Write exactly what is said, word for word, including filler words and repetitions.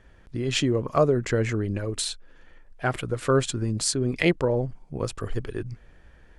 The issue of other Treasury notes after the first of the ensuing April was prohibited.